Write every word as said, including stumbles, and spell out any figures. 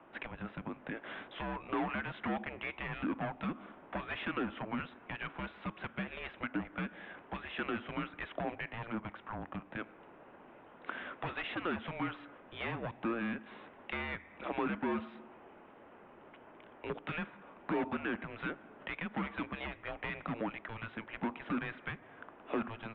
इसकी वजह से बनते हैं. So now let us talk in detail about the position isomers. ये जो फर्स्ट सबसे पहली इसमें टाइप है position isomers, इसको हम डिटेल में एक्सप्लोर करते हैं. Position isomers ये होता है कि हमारे पास मुख्तलिफ कार्बन एटम्स हैं, ठीक है. फॉर एग्जाम्पल ये ब्यूटेन का मॉलिक्यूल है, सिंपली बाकी सारे इस पे हाइड्रोजन